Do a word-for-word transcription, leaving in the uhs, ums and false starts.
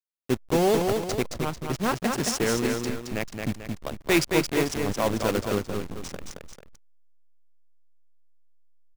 the goal of TikTok is not necessarily to connect, connect, connect, like Facebook, Instagram, all these other social sites.